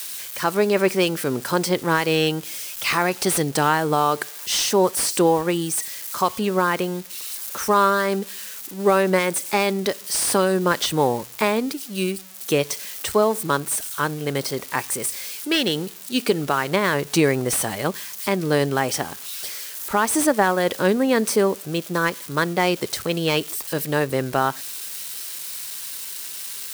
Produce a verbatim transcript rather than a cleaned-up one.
covering everything from content writing, characters and dialogue, short stories, copywriting, crime, romance, and so much more. And you get twelve months unlimited access, meaning you can buy now during the sale and learn later. Prices are valid only until midnight, Monday the twenty-eighth of November.